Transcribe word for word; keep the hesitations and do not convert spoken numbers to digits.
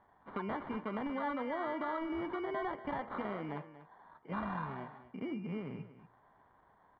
Finesse from anywhere in the world, all you need is an internet connection. Yeah. Mm-hmm.